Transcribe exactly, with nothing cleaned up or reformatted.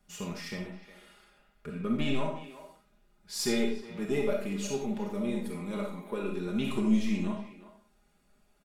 sono scene. Per il bambino, se vedeva che il suo comportamento non era come quello dell'amico Luigino,